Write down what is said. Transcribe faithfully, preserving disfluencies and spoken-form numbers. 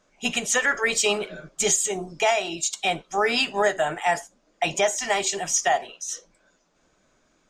He considered reaching disengaged and free rhythm as a destination of studies.